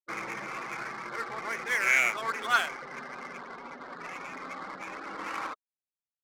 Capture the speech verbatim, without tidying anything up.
There's one right there. Yeah. It's already live.